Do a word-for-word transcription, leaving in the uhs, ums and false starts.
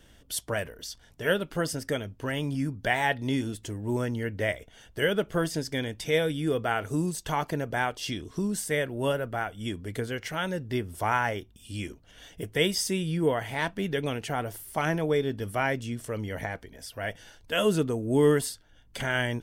spreaders. They're the person that's going to bring you bad news to ruin your day. They're the person that's going to tell you about who's talking about you, who said what about you, because they're trying to divide you. If they see you are happy, they're going to try to find a way to divide you from your happiness, right? Those are the worst kind